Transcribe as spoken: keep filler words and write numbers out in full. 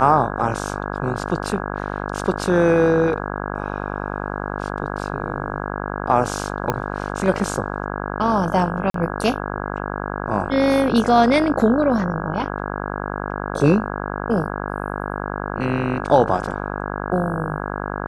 아, 알았어. 그럼 스포츠? 스포츠... 스포츠... 알았어. 어, 생각했어. 어, 나 물어볼게. 어. 음, 이거는 공으로 하는 거야? 공? 응. 음, 어, 맞아. 오.